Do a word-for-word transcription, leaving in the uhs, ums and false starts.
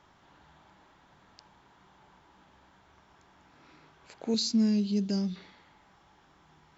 вкусная еда